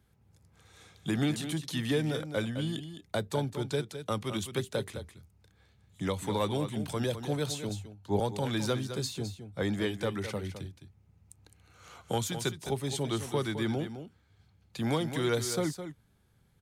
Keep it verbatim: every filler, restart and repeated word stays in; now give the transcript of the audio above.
Les multitudes qui viennent à lui attendent peut-être un peu de spectacle. Il leur faudra donc une première conversion pour entendre les invitations à une véritable charité. Ensuite, cette profession de foi des démons témoigne que la seule